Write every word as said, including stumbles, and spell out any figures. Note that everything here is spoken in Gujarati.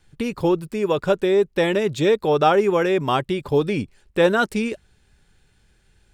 માટી ખોદતી વખતે, તેણે જે કોદાળી વડે માટી ખોદી, તેનાથી